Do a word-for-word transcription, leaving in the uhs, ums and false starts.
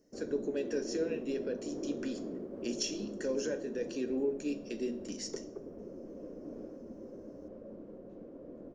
documentazione di epatiti B e C causate da chirurghi e dentisti.